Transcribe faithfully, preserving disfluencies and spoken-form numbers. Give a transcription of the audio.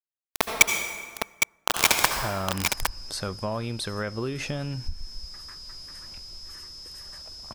Um, so volumes of revolution.